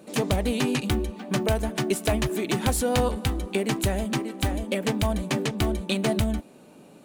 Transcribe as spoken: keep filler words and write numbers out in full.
Your body, my brother, it's time for the hustle. Anytime, every morning, in the noon.